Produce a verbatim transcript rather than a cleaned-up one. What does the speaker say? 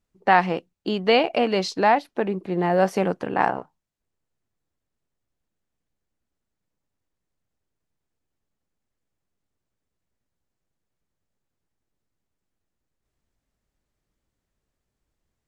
Taje. Y D, el slash, pero inclinado hacia el otro lado.